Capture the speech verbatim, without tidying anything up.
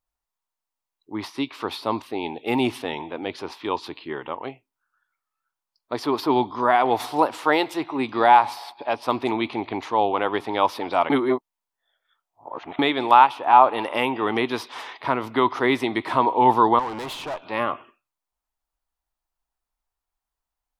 We seek for something, anything that makes us feel secure, don't we? Like so, so we'll gra- we'll fl- frantically grasp at something we can control when everything else seems out of control. We may even lash out in anger. We may just kind of go crazy and become overwhelmed. We may shut down.